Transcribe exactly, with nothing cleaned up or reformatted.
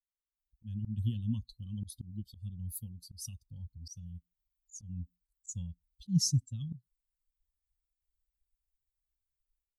Men under hela matchen när de stod upp så hade de folk som satt bakom sig som sa, please sit down.